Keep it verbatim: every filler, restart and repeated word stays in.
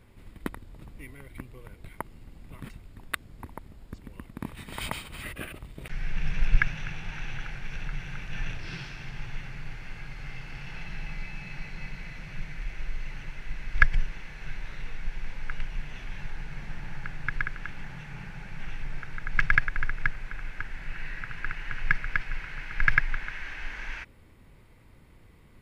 the American bullet, but smaller.